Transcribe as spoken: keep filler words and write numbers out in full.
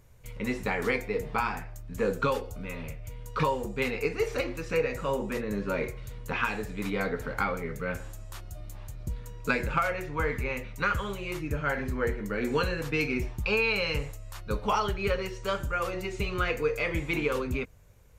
And it's directed by the GOAT, man. Cole Bennett. Is it safe to say that Cole Bennett is like the hottest videographer out here, bruh? Like the hardest working. Not only is he the hardest working, bro, he's one of the biggest, and the quality of this stuff, bro, it just seemed like with every video it get